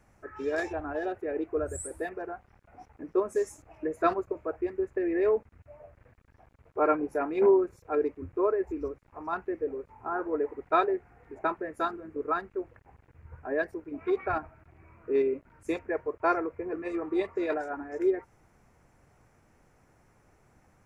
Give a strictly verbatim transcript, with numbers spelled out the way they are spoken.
actividades ganaderas y agrícolas de Petén, ¿verdad? Entonces, les estamos compartiendo este video para mis amigos agricultores y los amantes de los árboles frutales que están pensando en su rancho, allá en su finquita, eh, siempre aportar a lo que es el medio ambiente y a la ganadería.